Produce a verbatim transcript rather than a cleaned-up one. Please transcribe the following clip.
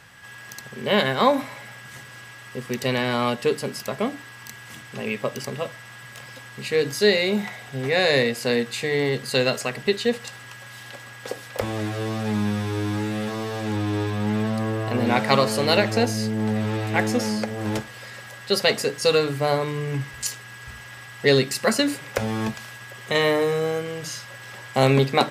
Now, if we turn our tilt sensor back on, maybe pop this on top, you should see, here you go, so, tune, so that's like a pitch shift. And then our cutoffs on that axis, axis just makes it sort of um, really expressive. And um, you can map